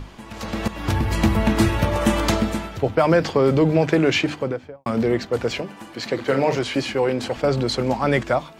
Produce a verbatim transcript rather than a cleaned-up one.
Pour permettre d'augmenter le chiffre d'affaires de l'exploitation, puisqu'actuellement je suis sur une surface de seulement un hectare.